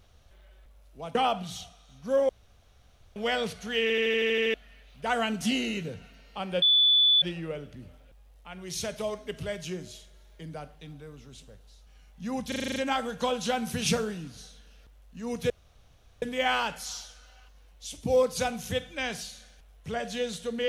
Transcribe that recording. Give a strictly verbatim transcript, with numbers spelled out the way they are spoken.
What jobs, growth, wealth created, guaranteed under the U L P. And we set out the pledges in that in those respects. Youth in agriculture and fisheries, youth in the arts, sports and fitness, pledges to make